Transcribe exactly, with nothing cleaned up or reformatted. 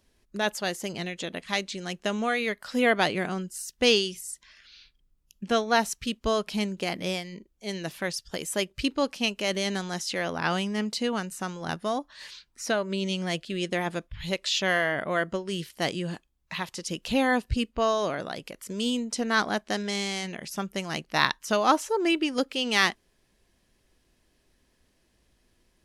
that's why I was saying energetic hygiene. Like the more you're clear about your own space, the less people can get in in the first place. Like people can't get in unless you're allowing them to on some level. So meaning like you either have a picture or a belief that you have to take care of people, or like it's mean to not let them in or something like that. So also maybe looking at